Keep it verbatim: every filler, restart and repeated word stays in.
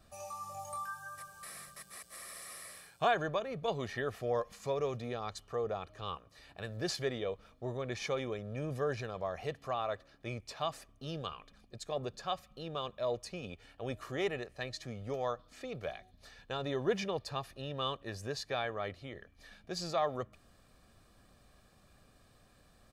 Hi everybody, Bahush here for Photodiox Pro dot com, and in this video we're going to show you a new version of our hit product, the Tough E-Mount. It's called the Tough E-Mount L T, and we created it thanks to your feedback. Now the original Tough E-Mount is this guy right here. This is our